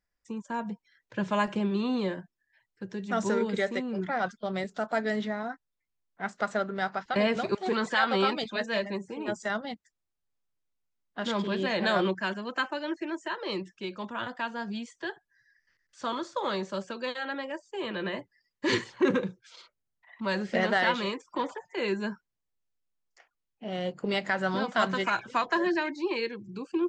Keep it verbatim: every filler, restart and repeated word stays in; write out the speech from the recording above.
assim, sabe? Pra falar que é minha, que eu tô de Nossa, eu boa, queria ter assim. comprado. Pelo menos tá pagando já as parcelas do meu apartamento. É, Não fi- o tem que pagar financiamento, totalmente, pois mas é, pelo menos o pensei nisso. financiamento. Acho Não, pois que é. Não, é, no caso eu vou estar pagando financiamento, porque comprar uma casa à vista só no sonho, só se eu ganhar na Mega Sena, né? Mas o verdade. financiamento, com certeza. É, com minha casa Não, montada do falta, jeito fa- que falta arranjar o dinheiro do